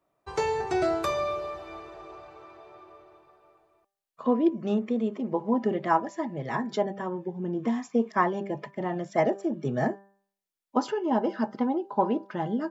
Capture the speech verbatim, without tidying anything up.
Covid නීති රීති බොහෝ දුරට අවසන් වෙලා ජනතාව බොහොම නිදහසේ කාලය ගත කරන්න සැරසෙද්දිම ඔස්ට්‍රේලියාවේ හතරවෙනි කොවිඩ් රැල්ලක්